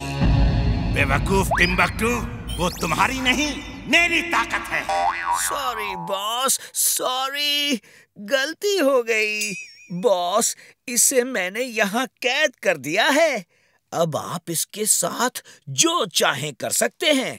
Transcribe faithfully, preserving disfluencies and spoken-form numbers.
बेवकूफ टिम्बकटू, वो तुम्हारी नहीं मेरी ताकत है। सॉरी बॉस, सॉरी, गलती हो गई। बॉस, इसे मैंने यहाँ कैद कर दिया है। अब आप इसके साथ जो चाहें कर सकते हैं।